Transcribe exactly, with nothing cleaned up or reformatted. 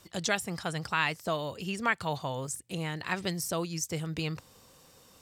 addressing Cousin Clyde. So he's my co-host, and I've been so used to him being